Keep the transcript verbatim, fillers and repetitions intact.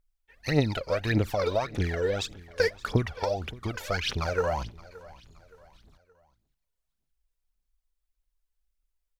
and identify likely areas that could hold good fish later on.